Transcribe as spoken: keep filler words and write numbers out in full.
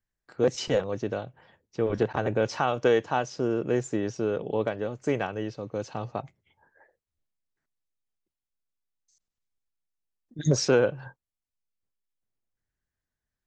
搁浅，我记得，就我觉得他那个唱对，他是类似于是我感觉最难的一首歌唱法。是，